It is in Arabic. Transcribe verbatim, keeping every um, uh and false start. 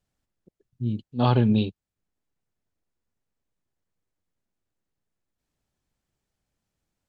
النيل. نهر النيل.